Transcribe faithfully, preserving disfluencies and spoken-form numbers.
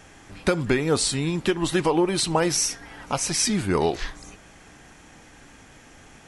também assim em termos de valores mais acessível.